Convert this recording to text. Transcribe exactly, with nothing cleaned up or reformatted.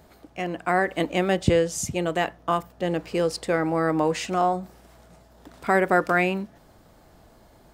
and art and images, you know, that often appeals to our more emotional part of our brain.